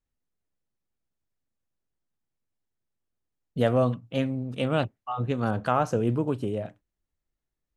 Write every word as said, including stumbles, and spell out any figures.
Dạ vâng, em em rất là cảm ơn khi mà có sự input của chị ạ.